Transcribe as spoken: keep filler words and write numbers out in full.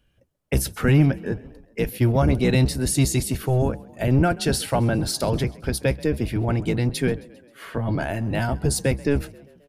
It's pretty, if you want to get into the C sixty-four, and not just from a nostalgic perspective, if you want to get into it from a now perspective,